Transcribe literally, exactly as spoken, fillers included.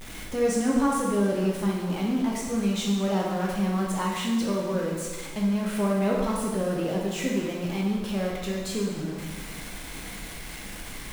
There is no possibility of finding any explanation whatever of Hamlet's actions or words, and therefore no possibility of attributing any character to him.